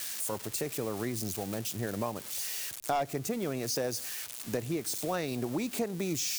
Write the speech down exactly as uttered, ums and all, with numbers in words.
for particular reasons we'll mention here in a moment. Uh, continuing, it says that he explained, we can be